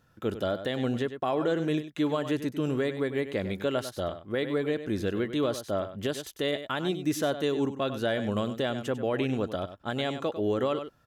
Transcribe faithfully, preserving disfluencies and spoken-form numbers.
करता तें म्हणजे पावडर मिल्क किंवा जे तितून वेगवेगळे कॅमिकल आसता, वेगवेगळे प्रिझर्वेटिव्ह आसता, जस्ट ते आनीक दिसा ते उरपाक जाय म्हुणोन ते आमच्या बॉडीन वता आनी आमकां ओव्हरऑल